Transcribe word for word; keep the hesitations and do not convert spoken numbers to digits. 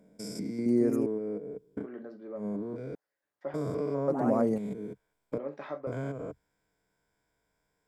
كتير وكل الناس بتبقى موجودة في وقت معين. لو انت حابب